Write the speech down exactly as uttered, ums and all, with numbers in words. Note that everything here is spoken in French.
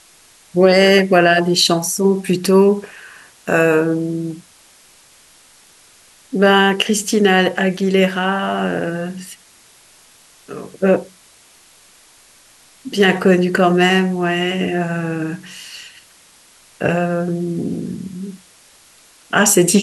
Ouais, voilà, des chansons plutôt. Euh, ben, Christina Aguilera, euh, euh, bien connue quand même, ouais. euh, euh, ah, c'est